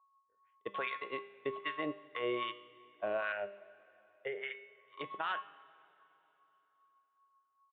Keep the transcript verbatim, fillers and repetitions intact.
It's like it, it, this isn't a. Uh, it, it, it's not.